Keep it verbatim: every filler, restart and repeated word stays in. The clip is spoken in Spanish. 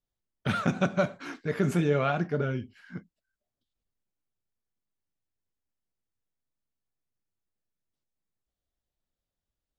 Déjense llevar, caray.